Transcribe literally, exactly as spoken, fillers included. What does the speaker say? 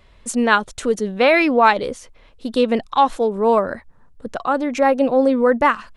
his mouth to its very widest. He gave an awful roar, but the other dragon only roared back.